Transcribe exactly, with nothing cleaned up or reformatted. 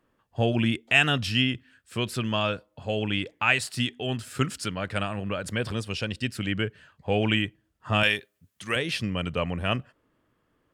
Holy Energy, vierzehn Mal Holy Iced Tea und fünfzehn Mal, keine Ahnung, warum du als mehr drin ist, wahrscheinlich dir zuliebe, Holy Hydration, meine Damen und Herren.